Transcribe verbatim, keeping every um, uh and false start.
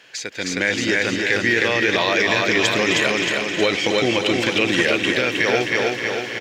مالية كبيرة للعائلات الأسترالية، والحكومة الفيدرالية تدافع